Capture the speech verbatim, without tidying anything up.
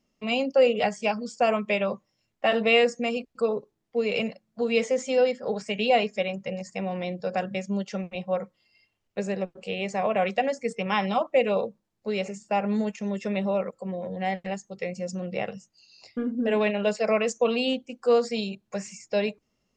momento y así ajustaron, pero tal vez México pudi- en- hubiese sido dif- o sería diferente en este momento, tal vez mucho mejor pues de lo que es ahora. Ahorita no es que esté mal, ¿no? Pero pudiese estar mucho, mucho mejor como una de las potencias mundiales. Pero Ujú. bueno, los errores políticos y pues históricos